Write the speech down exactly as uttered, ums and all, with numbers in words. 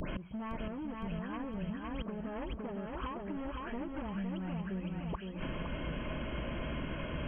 It's not always highway, but also a popular programming language.